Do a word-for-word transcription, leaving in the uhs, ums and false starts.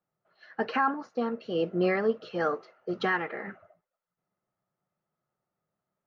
A camel stampede nearly killed the janitor.